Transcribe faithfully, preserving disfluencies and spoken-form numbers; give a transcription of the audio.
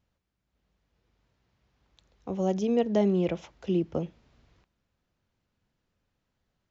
владимир дамиров клипы